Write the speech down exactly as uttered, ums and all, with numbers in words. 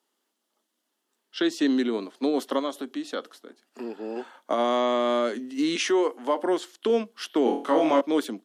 шесть-семь миллионов. Ну, страна сто пятьдесят, кстати. Угу. А, и еще вопрос в том, что кого мы относим